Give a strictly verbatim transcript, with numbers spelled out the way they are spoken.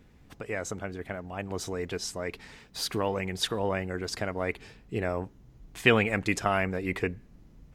But yeah, sometimes you're kind of mindlessly just like scrolling and scrolling, or just kind of like, you know, filling empty time that you could